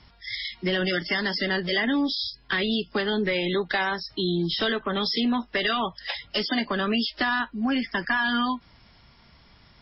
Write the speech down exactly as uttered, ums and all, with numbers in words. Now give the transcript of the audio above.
de la Universidad Nacional de Lanús. Ahí fue donde Lucas y yo lo conocimos, pero es un economista muy destacado,